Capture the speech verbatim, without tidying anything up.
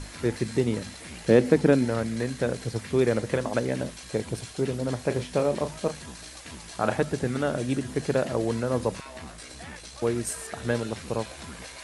في, في الدنيا. فهي الفكره ان ان انت كسوفت وير، انا بتكلم عليا انا ك- كسوفت وير، ان انا محتاج اشتغل اكتر على حته ان انا اجيب الفكره او ان انا اظبط كويس احمال الاختراق.